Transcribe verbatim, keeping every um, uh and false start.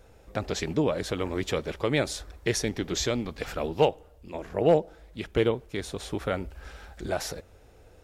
Tanto sin duda, eso lo hemos dicho desde el comienzo, esa institución nos defraudó, nos robó y espero que eso sufran las